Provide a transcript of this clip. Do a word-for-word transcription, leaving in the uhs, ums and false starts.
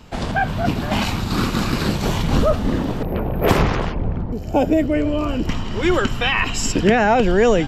I think we won. We were fast. Yeah, that was really